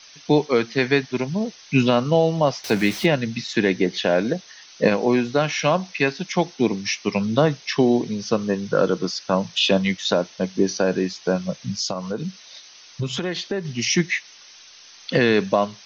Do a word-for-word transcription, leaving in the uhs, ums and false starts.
Bu ÖTV durumu düzenli olmaz tabii ki, yani bir süre geçerli. E, o yüzden şu an piyasa çok durmuş durumda. Çoğu insanın elinde arabası kalmış, yani yükseltmek vesaire isteyen insanların. Bu süreçte düşük e, band